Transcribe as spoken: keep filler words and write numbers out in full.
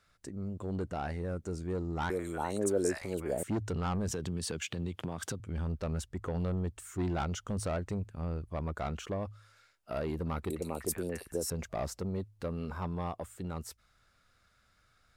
im Grunde daher, dass wir lange, lange überlegen, mein vierter Name, seit ich mich selbstständig gemacht habe. Wir haben damals begonnen mit Free Lunch Consulting, da waren wir ganz schlau. Uh, jeder Marketing, Marketing ist seinen Spaß damit. Dann haben wir auf Finanz